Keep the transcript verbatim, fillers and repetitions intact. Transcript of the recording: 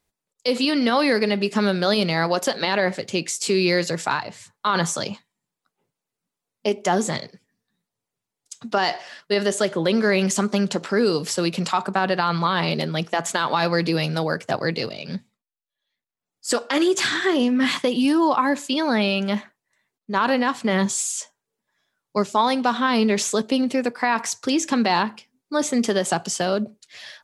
if you know you're going to become a millionaire, what's it matter if it takes two years or five? Honestly, it doesn't. But we have this like lingering something to prove so we can talk about it online. And like, that's not why we're doing the work that we're doing. So anytime that you are feeling not enoughness or falling behind or slipping through the cracks, please come back, listen to this episode.